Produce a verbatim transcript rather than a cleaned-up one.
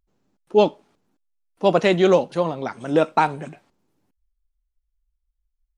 พวกพวกประเทศยุโรปช่วงหลังๆมันเลือกตั้งกัน